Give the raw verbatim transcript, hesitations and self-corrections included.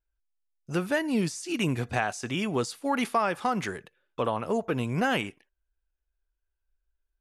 The venue's seating capacity was forty-five hundred, but on opening night,